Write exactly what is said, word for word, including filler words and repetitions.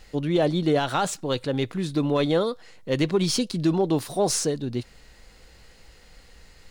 Aujourd'hui à Lille et à Arras pour réclamer plus de moyens. Des policiers qui demandent aux Français de défendre.